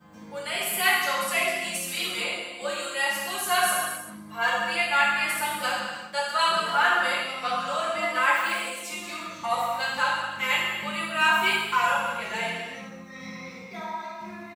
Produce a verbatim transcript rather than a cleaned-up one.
उन्नीस सौ चौसठ ईस्वी में वो यूनेस्को सह भारतीय नाट्य संघक तत्वावधान में बंगलोर में नाट्य institute of Kathak and choreography आरंभ केलनि।